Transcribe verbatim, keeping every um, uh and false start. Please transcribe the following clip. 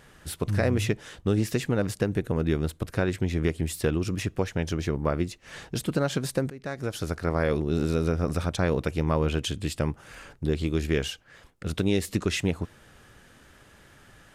Spotkajmy mm. się, no jesteśmy na występie komediowym, spotkaliśmy się w jakimś celu, żeby się pośmiać, żeby się pobawić. Zresztą te nasze występy i tak zawsze zakrawają, zahaczają o takie małe rzeczy gdzieś tam do jakiegoś, wiesz, że to nie jest tylko śmiechu.